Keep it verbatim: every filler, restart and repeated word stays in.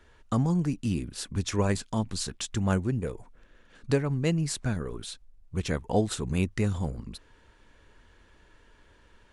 Among the eaves which rise opposite to my window, there are many sparrows which have also made their homes.